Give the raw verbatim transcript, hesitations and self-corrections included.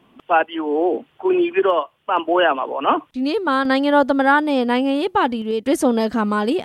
ပါတီကိုကူညီပြီးတော့ပံ့ပိုးရမှာပေါ့နော်ဒီနေ့မှာနိုင်ငံတော်သမ္မတနဲ့နိုင်ငံရေးပါတီတွေတွေ့ဆုံတဲ့အခါမှာလေ